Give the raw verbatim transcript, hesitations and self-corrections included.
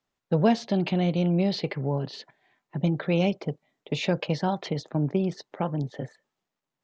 The Western Canadian Music Awards have been created to showcase artists from these provinces.